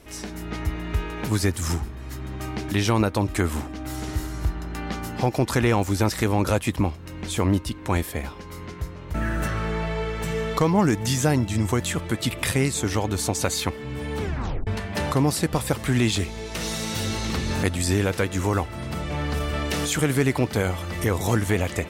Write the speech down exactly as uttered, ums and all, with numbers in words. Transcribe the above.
Vous êtes vous. Les gens n'attendent que vous. Rencontrez-les en vous inscrivant gratuitement sur mythique point f r. Comment le design d'une voiture peut-il créer ce genre de sensation ? Commencez par faire plus léger. Réduisez la taille du volant. Surélevez les compteurs et relevez la tête.